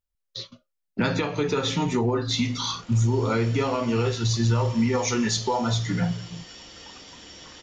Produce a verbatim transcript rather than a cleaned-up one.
L'interprétation du rôle-titre vaut à Edgar Ramírez le César du meilleur jeune espoir masculin.